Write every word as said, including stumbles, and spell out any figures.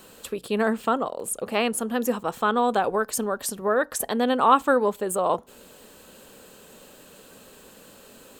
tweaking our funnels, okay? And sometimes you have a funnel that works and works and works, and then an offer will fizzle.